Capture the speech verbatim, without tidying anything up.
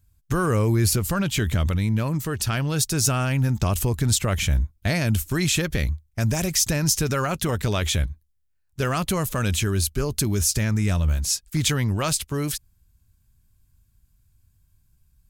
Burrow is a furniture company known for timeless design and thoughtful construction, and free shipping, and that extends to their outdoor collection. Their outdoor furniture is built to withstand the elements, featuring rust-proof